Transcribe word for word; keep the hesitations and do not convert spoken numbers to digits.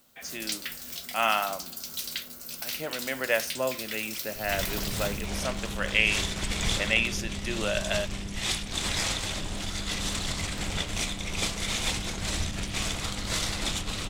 to, um, I can't remember that slogan they used to have. It was like, it was something for AIDS, and they used to do a, a